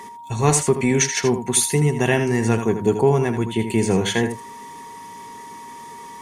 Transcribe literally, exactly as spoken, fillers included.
Глас вопіющого в пустині – даремний заклик до кого-небудь, який залишається